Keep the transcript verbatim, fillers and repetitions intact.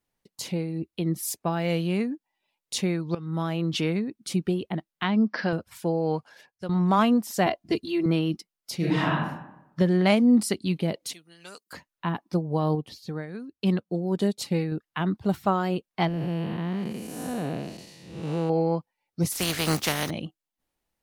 to inspire you, to remind you, to be an anchor for the mindset that you need to have, the lens that you get to look at the world through in order to amplify your receiving journey.